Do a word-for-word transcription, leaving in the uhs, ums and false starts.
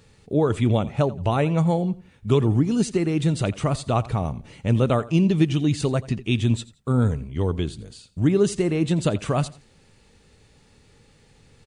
Or if you want help buying a home, go to real estate agents I trust dot com and let our individually selected agents earn your business. real estate agents I trust